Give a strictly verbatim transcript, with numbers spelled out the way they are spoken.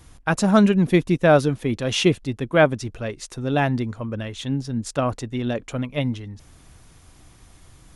At one hundred fifty thousand feet, I shifted the gravity plates to the landing combinations and started the electronic engines.